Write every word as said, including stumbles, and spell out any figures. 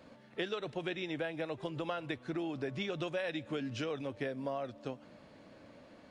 E loro poverini vengano con domande crude: Dio, dov'eri quel giorno che è morto?